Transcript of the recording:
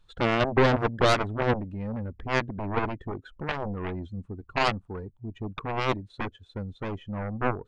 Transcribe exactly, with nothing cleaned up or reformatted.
Stan then had got his wind again and appeared to be ready to explain the reason for the conflict which had created such a sensation on board.